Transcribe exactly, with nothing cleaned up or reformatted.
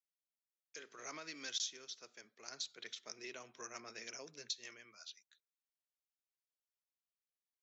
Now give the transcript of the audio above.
El programa d'immersió està fent plans per expandir a un programa de grau d'ensenyament bàsic.